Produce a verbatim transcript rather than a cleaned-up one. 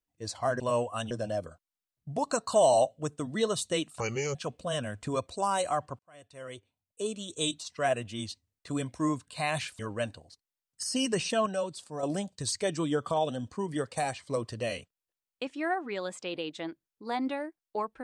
is harder low on you than ever. Book a call with the Real Estate Financial Planner to apply our proprietary eighty-eight strategies to improve cash for your rentals. See the show notes for a link to schedule your call and improve your cash flow today. If you're a real estate agent, lender, or